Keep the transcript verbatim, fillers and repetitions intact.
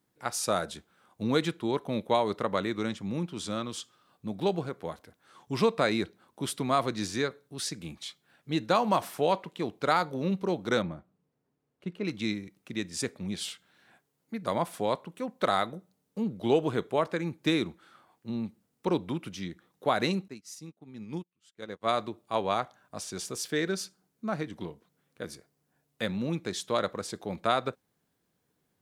Assad, um editor com o qual eu trabalhei durante muitos anos no Globo Repórter. O Jotair costumava dizer o seguinte: me dá uma foto que eu trago um programa. O que, que ele de, queria dizer com isso? Me dá uma foto que eu trago um Globo Repórter inteiro, um produto de quarenta e cinco minutos que é levado ao ar às sextas-feiras na Rede Globo. Quer dizer, é muita história para ser contada